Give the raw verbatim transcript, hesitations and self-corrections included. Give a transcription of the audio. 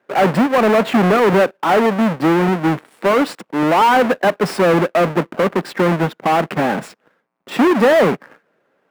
I do want to let you know that I will be doing the first live episode of the Perfect Strangers podcast today.